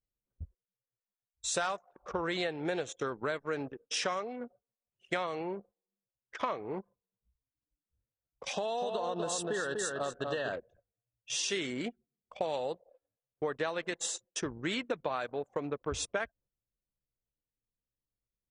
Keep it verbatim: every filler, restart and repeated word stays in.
South Korean minister Reverend Chung Hyung Kung called on the spirits of the dead. She called for delegates to read the Bible from the perspective